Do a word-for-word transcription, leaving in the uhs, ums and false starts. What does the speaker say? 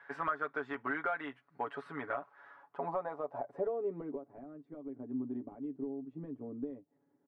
말씀하셨듯이 물갈이 뭐 좋습니다. 총선에서 다, 새로운 인물과 다양한 시각을 가진 분들이 많이 들어오시면 좋은데